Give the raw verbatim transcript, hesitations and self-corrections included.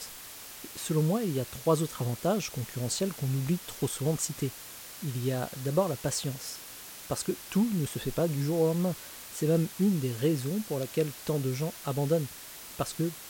Selon moi, il y a trois autres avantages concurrentiels qu'on oublie trop souvent de citer. Il y a d'abord la patience, parce que tout ne se fait pas du jour au lendemain. C'est même une des raisons pour laquelle tant de gens abandonnent, parce que